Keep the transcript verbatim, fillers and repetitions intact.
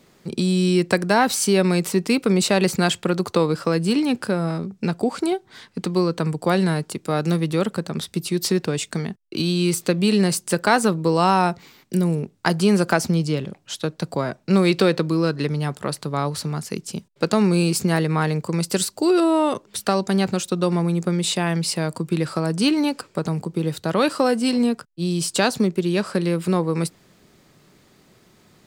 И тогда все мои цветы помещались в наш продуктовый холодильник на кухне. Это было там буквально типа одно ведерко там, с пятью цветочками. И стабильность заказов была ну, один заказ в неделю, что-то такое. Ну, и то это было для меня просто вау, с ума сойти. Потом мы сняли маленькую мастерскую. Стало понятно, что дома мы не помещаемся. Купили холодильник, потом купили второй холодильник. И сейчас мы переехали в новую мастерскую.